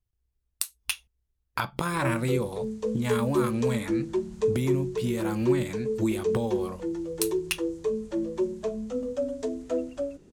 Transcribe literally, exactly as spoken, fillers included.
apar aryo nyawa angwen bino pyera angwen wi aboro.